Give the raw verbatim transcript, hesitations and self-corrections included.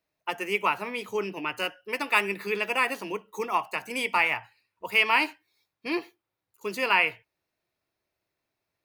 อาจจะดีกว่าถ้าไม่มีคุณผมอาจจะไม่ต้องการเงินคืนแล้วก็ได้ถ้าสมมุติคุณออกจากที่นี่ไปอะโอเคไหมหือคุณชื่ออะไร